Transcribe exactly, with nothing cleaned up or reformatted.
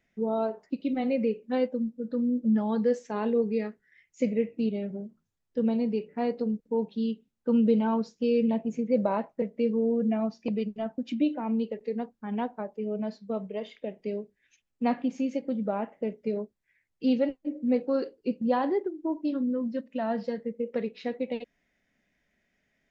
बहुत, क्योंकि मैंने देखा है तुमको, तुम नौ दस साल हो गया सिगरेट पी रहे हो। तो मैंने देखा है तुमको कि तुम बिना उसके ना किसी से बात करते हो, ना उसके बिना कुछ भी काम नहीं करते हो, ना खाना खाते हो, ना सुबह ब्रश करते हो, ना किसी से कुछ बात करते हो। इवन मेरे को इत- याद है तुमको कि हम लोग जब क्लास जाते थे परीक्षा के टाइम